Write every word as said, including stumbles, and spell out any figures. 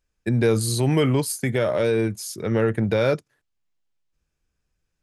in der Summe lustiger als American Dad.